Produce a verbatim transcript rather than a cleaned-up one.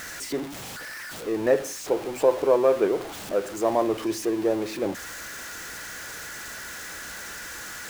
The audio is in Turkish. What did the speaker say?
İlişkin e, net toplumsal kurallar da yok. Artık zamanla turistlerin gelmesiyle